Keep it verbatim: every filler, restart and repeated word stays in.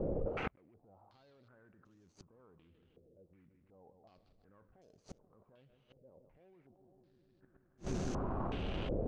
but with a higher and higher degree of severity as we go up in our poles. Okay? Now, pole is a